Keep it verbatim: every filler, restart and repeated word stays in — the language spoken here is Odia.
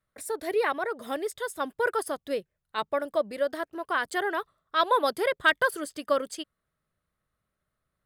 ବର୍ଷ ଧରି ଆମର ଘନିଷ୍ଠ ସମ୍ପର୍କ ସତ୍ତ୍ୱେ, ଆପଣଙ୍କ ବିରୋଧାତ୍ମକ ଆଚରଣ ଆମ ମଧ୍ୟରେ ଫାଟ ସୃଷ୍ଟି କରୁଛି।